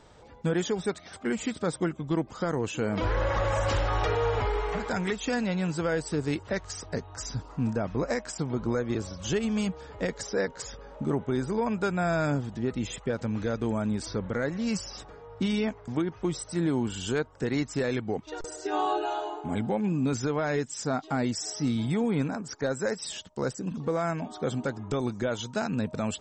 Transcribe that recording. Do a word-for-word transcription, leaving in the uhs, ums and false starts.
но решил все-таки включить, поскольку группа хорошая. Это англичане, они называются The икс икс. Double X во главе с Джейми икс икс. Группа из Лондона. В две тысячи пятом году они собрались и выпустили уже третий альбом. Альбом называется I See You, и надо сказать, что пластинка была, ну, скажем так, долгожданной, потому что